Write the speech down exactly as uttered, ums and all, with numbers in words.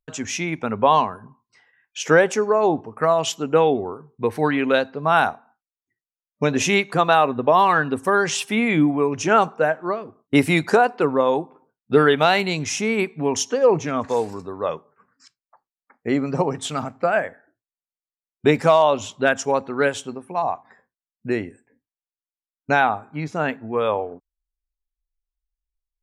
bunch of sheep in a barn, stretch a rope across the door before you let them out. When the sheep come out of the barn, the first few will jump that rope. If you cut the rope, the remaining sheep will still jump over the rope, even though it's not there, because that's what the rest of the flock did. Now, you think, well,